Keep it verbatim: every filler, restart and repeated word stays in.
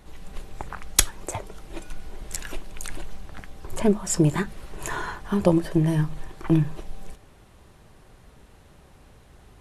자, 잘 먹었습니다. 아, 너무 좋네요. 음.